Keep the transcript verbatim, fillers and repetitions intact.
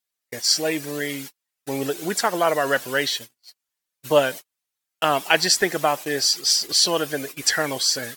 at slavery. When we look, we talk a lot about reparations, but um, I just think about this sort of in the eternal sense.